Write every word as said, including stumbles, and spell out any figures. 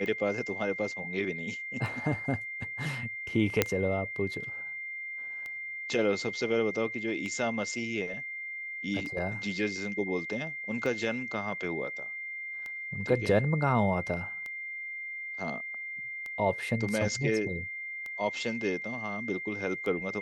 मेरे पास है, तुम्हारे पास होंगे भी नहीं। ठीक है, चलो आप पूछो। चलो सबसे पहले बताओ कि जो ईसा मसीह है, ई अच्छा। जीसस जिनको बोलते हैं, उनका जन्म कहाँ पे हुआ था? उनका ठीक है। जन्म कहाँ हुआ था? हाँ। तो ऑप्शन मैं इसके होंगे इसमें? ऑप्शन दे देता हूँ, हाँ बिल्कुल हेल्प करूंगा